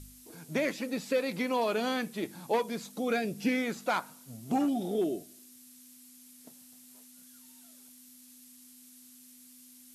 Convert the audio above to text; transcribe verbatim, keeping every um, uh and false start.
Deixe de ser ignorante, obscurantista, burro.